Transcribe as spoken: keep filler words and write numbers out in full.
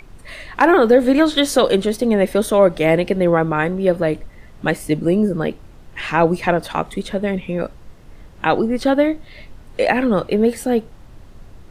I don't know, their videos are just so interesting and they feel so organic, and they remind me of like my siblings and like how we kind of talk to each other and hang out with each other. I don't know, it makes like